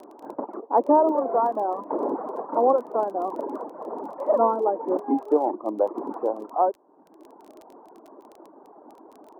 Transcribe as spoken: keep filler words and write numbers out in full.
I kind of want to try now. I want to try now. No, I like this. You still won't come back if you try. Alright.